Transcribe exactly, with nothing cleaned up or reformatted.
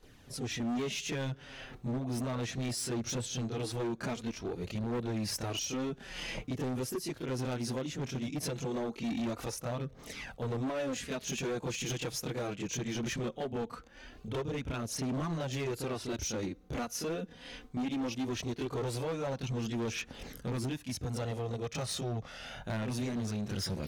W naszym mieście mógł znaleźć miejsce i przestrzeń do rozwoju każdy człowiek, i młody, i starszy. I te inwestycje, które zrealizowaliśmy, czyli i Centrum Nauki, i Aquastar, one mają świadczyć o jakości życia w Stargardzie, czyli żebyśmy obok dobrej pracy i mam nadzieję coraz lepszej pracy mieli możliwość nie tylko rozwoju, ale też możliwość rozrywki, spędzania wolnego czasu, rozwijania zainteresowań.